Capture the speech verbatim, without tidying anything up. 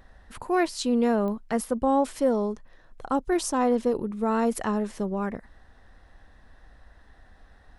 Of course, you know, as the ball filled, the upper side of it would rise out of the water.